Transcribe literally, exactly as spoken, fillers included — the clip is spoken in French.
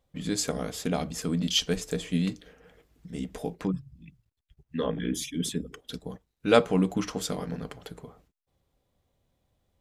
Tu sais, c'est c'est l'Arabie Saoudite, je sais pas si t'as suivi, mais ils proposent. Non, mais c'est c'est n'importe quoi. Là, pour le coup, je trouve ça vraiment n'importe quoi.